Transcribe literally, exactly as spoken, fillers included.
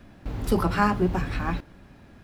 สุขภาพหรือเปล่าคะ